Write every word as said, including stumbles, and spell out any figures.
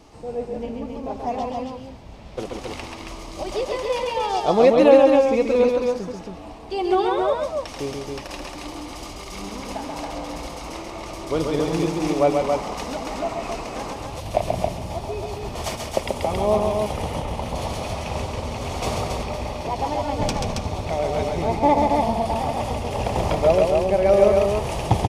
Oye, vamos a tirar el que no. Bueno, tenemos que ir igual, igual, igual. Vamos. La cámara mañana. Vamos, vamos, cargador.